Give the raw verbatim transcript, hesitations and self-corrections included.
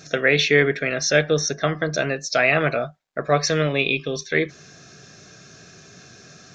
the ratio between a circle's circumference and its diameter approximately equals three